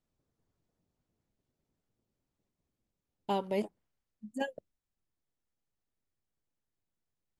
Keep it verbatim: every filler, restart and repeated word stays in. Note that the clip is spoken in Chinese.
啊，没，这